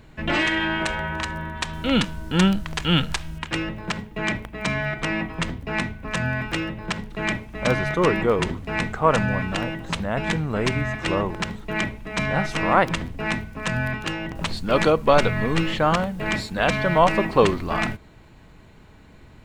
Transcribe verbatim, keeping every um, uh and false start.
Mm, mm, mm. As the story goes, they caught him one night snatching ladies' clothes. That's right. Snuck up by the moonshine and snatched him off a clothesline.